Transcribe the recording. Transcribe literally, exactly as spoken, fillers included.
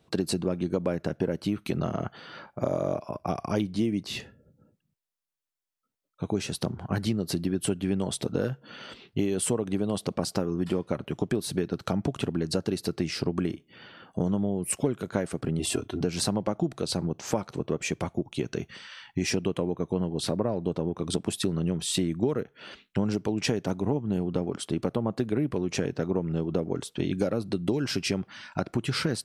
тридцать два гигабайта оперативки на ай девять, какой сейчас там, одиннадцать девятьсот девяносто, да, и сорок девяносто поставил видеокарту и купил себе этот компьютер, блядь, за триста тысяч рублей. Он ему сколько кайфа принесет. Даже сама покупка, сам вот факт вот вообще покупки этой, еще до того, как он его собрал, до того, как запустил на нем все игры, он же получает огромное удовольствие. И потом от игры получает огромное удовольствие. И гораздо дольше, чем от путешествия.